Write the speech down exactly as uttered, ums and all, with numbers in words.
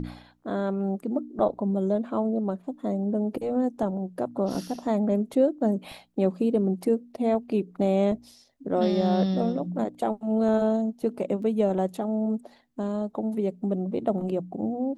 um, cái mức độ của mình lên không, nhưng mà khách hàng nâng cái tầm cấp của khách hàng lên trước là nhiều khi thì mình chưa theo kịp nè. Rồi ờ, đôi lúc Ừm. là trong ờ, chưa kể bây giờ là trong ờ, công việc mình với đồng nghiệp cũng